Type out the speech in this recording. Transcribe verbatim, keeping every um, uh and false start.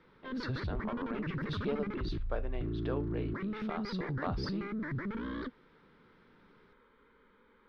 system of arranging the scale of beats by the names do, re, mi, fa, sol, la, si.